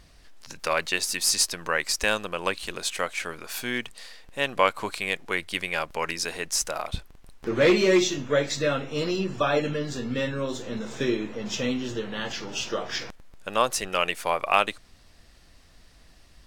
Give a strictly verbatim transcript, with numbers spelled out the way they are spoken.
The digestive system breaks down the molecular structure of the food, and by cooking it, we're giving our bodies a head start. The radiation breaks down any vitamins and minerals in the food and changes their natural structure. A nineteen ninety-five article